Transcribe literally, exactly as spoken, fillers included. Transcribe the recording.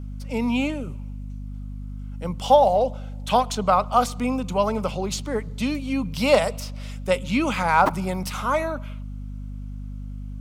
in you. And Paul talks about us being the dwelling of the Holy Spirit. Do you get that you have the entire